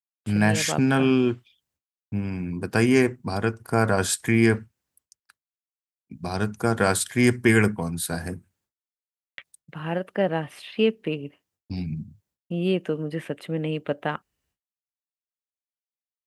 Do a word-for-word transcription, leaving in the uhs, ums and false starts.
चलिए अब नेशनल। आपका। हम्म बताइए, भारत का राष्ट्रीय भारत का राष्ट्रीय पेड़ कौन सा है? भारत का राष्ट्रीय पेड़। हम्म ये तो मुझे सच में नहीं पता।